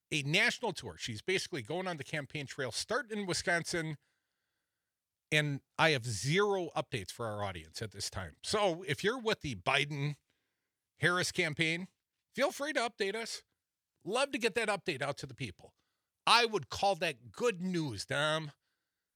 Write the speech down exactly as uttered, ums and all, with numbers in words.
a national tour. She's basically going on the campaign trail, starting in Wisconsin, and I have zero updates for our audience at this time. So if you're with the Biden-Harris campaign, feel free to update us. Love to get that update out to the people. I would call that good news, Dom.